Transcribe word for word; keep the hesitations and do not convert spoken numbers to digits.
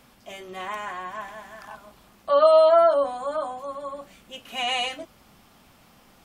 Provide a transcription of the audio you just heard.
And now, oh, you came